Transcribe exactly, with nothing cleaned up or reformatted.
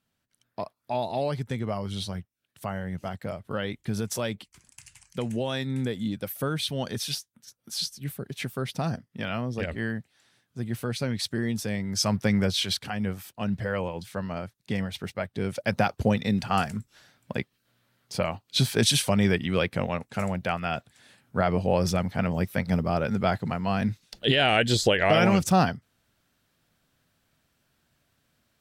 all, all I could think about was just like firing it back up, right? Because it's like the one that you, the first one, it's just, it's just your, it's your first time, you know, it's like yep. you're, it's like your first time experiencing something that's just kind of unparalleled from a gamer's perspective at that point in time. Like, so it's just, it's just funny that you like kind of went, kind of went down that rabbit hole as I'm kind of like thinking about it in the back of my mind. Yeah. I just like, but I, I don't have time.